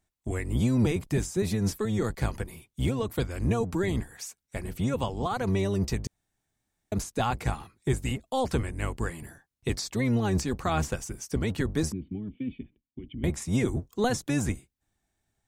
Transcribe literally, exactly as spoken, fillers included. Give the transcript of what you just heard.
When you make decisions for your company, you look for the no-brainers. And if you have a lot of mailing to do, Stamps dot com is the ultimate no-brainer. It streamlines your processes to make your business more efficient, which makes you less busy.